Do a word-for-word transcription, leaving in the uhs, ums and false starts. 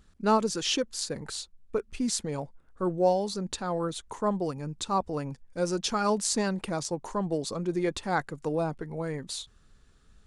not as a ship sinks, but piecemeal, her walls and towers crumbling and toppling as a child's sandcastle crumbles under the attack of the lapping waves.